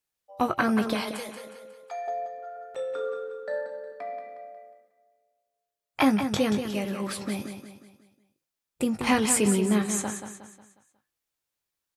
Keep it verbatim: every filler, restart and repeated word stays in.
av Annika Hedin. Äntligen är du hos mig. Din päls i min näsa.